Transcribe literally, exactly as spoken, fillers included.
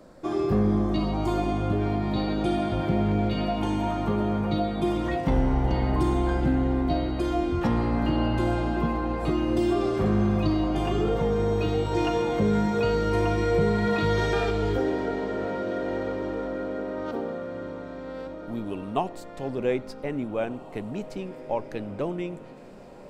We will not tolerate anyone committing or condoning